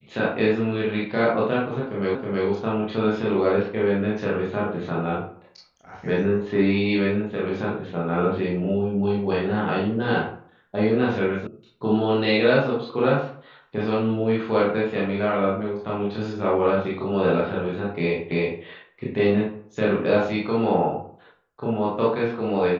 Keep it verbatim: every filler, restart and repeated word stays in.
pizza es muy rica. Otra cosa que me, que me gusta mucho de ese lugar es que venden cerveza artesanal. Ah, Venden, genial. sí, venden cerveza artesanal así muy, muy buena. Hay una, hay unas cervezas como negras, oscuras, que son muy fuertes y a mí la verdad me gusta mucho ese sabor así como de la cerveza que, que, que tiene cer- así como, como toques como de